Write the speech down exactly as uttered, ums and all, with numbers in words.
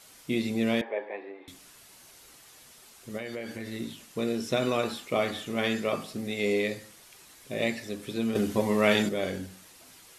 using the rainbow passage. The rainbow passage, when the sunlight strikes raindrops in the air, they act as a prism and form a rainbow.